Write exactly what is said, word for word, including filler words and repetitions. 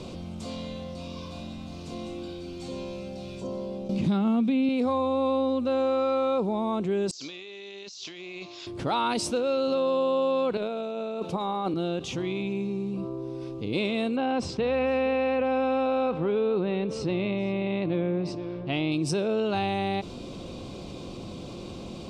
Come behold the wondrous mystery, Christ the Lord upon the tree. In the stead of ruined sinners hangs a lamb.